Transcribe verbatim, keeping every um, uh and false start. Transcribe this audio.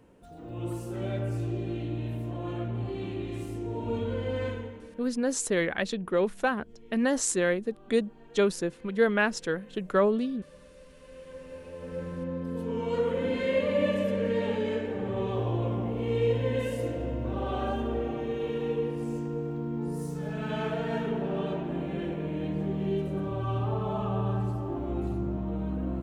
It was necessary I should grow fat, and necessary that good Joseph, your master, should grow lean.